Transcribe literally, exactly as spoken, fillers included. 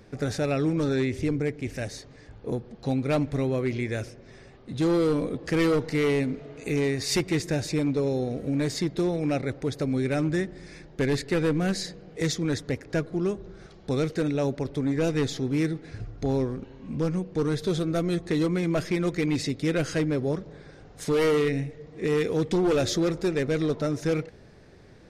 Retrasar al uno de diciembre quizás, o con gran probabilidad. Yo creo que eh, sí que está siendo un éxito, una respuesta muy grande, pero es que además es un espectáculo poder tener la oportunidad de subir por, bueno, por estos andamios que yo me imagino que ni siquiera Jaime Bor fue eh, o tuvo la suerte de verlo tan cerca.